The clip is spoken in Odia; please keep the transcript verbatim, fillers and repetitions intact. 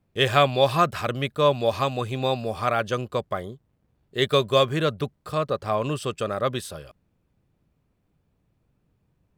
ଏହା ମହାଧାର୍ମିକ ମହାମହିମ ମହାରାଜଙ୍କ ପାଇଁ ଏକ ଗଭୀର ଦୁଃଖ ତଥା ଅନୁଶୋଚନାର ବିଷୟ ।